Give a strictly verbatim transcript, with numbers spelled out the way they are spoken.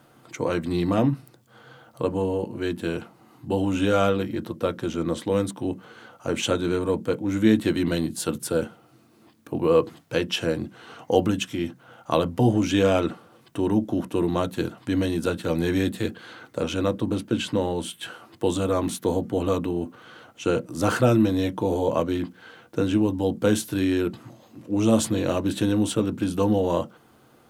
čo aj vnímam, lebo viete, bohužiaľ je to také, že na Slovensku aj všade v Európe už viete vymeniť srdce, pečeň, obličky, ale bohužiaľ tú ruku, ktorú máte vymeniť, zatiaľ neviete. Takže na tú bezpečnosť pozerám z toho pohľadu, že zachráňme niekoho, aby ten život bol pestrý, úžasný a aby ste nemuseli prísť domov a